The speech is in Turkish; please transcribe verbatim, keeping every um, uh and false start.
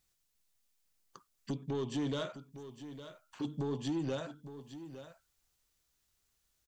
futbolcuyla futbolcuyla futbolcuyla futbolcuyla